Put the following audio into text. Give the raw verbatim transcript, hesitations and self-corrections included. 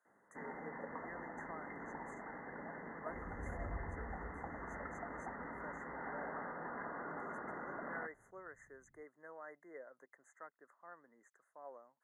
to merely try business. Running these figures over the keys was easy professional work, but these preliminary flourishes gave no idea of the constructive harmonies to follow.